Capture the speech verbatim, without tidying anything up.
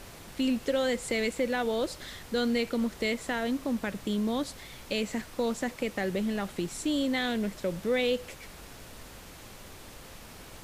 filtro de C B C La Voz, donde, como ustedes saben, compartimos esas cosas que tal vez en la oficina o en nuestro break